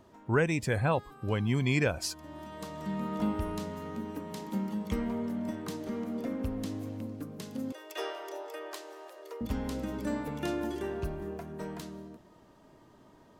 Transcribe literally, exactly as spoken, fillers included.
ready to help when you need us.